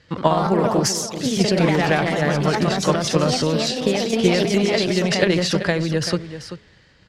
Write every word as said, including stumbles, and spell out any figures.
a holokauszt historiográfiával is kapcsolatos kérdés, ugyanis elég sokáig ugye a